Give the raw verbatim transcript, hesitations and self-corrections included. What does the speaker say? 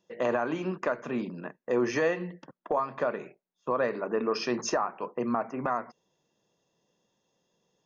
Era Lynn Catherine Eugène Poincaré, sorella dello scienziato e matematico